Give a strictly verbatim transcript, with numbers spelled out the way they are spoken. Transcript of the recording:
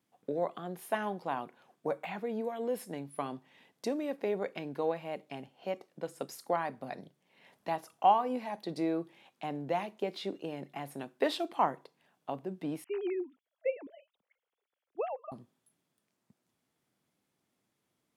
or on SoundCloud, wherever you are listening from, do me a favor and go ahead and hit the subscribe button. That's all you have to do, and that gets you in as an official part of the B C U family. Welcome.